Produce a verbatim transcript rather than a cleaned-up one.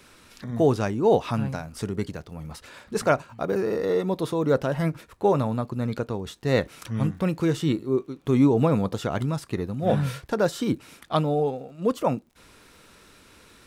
功罪を判断するべきだと思います、はい、ですから安倍元総理は大変不幸なお亡くなり方をして本当に悔しいという思いも私はありますけれども、はい、ただしあのもちろん